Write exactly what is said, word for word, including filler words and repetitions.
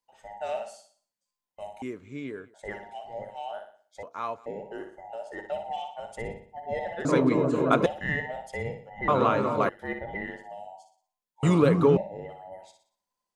give here. So alpha. Say we, I think, I like, like, you let go.